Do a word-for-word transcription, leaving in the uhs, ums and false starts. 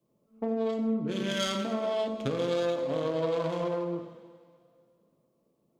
von der Matte ab.